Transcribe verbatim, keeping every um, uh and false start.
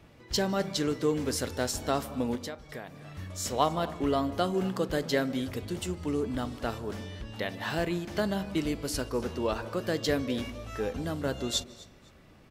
Camat Jelutung beserta staf mengucapkan selamat ulang tahun Kota Jambi ke tujuh puluh enam tahun dan Hari Tanah Pilih Pesako Betuah Kota Jambi ke enam ratus